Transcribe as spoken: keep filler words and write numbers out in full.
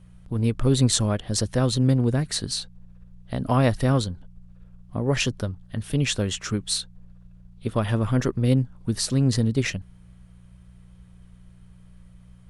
When the opposing side has a thousand men with axes, and I a thousand, I rush at them and finish those troops, if I have a hundred men with slings in addition.